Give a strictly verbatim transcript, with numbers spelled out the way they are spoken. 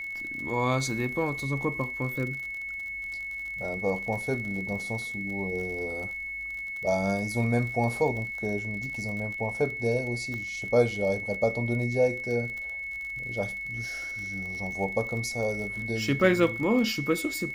Ouais, ça dépend. T'entends quoi par point faible? Bah, bah, leur point faible dans le sens où euh, bah, ils ont le même point fort, donc euh, je me dis qu'ils ont le même point faible derrière aussi. Je sais pas, j'arriverai pas à t'en donner direct. euh, j'arrive, je- j'en vois pas comme ça à vue Je d'œil. sais pas, exemple, moi, je suis pas sûr que c'est